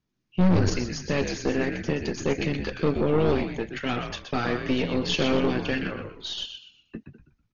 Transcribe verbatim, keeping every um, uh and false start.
He was instead selected second overall in the draft by the Oshawa Generals.